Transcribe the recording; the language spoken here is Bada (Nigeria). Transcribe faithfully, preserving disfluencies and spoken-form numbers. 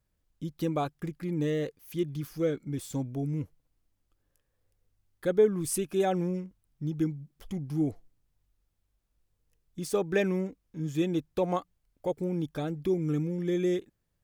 Ikem ba krikri nɛ́ fyé difúɛ mesɔ́ bomú. Kɛ́ bé lu séke yánu ni be túduo. Isɔ́ blɛ́nu nzue ne tɔ́má kɔ́kɔ́ŋ ni ká dó ŋlɛmú léle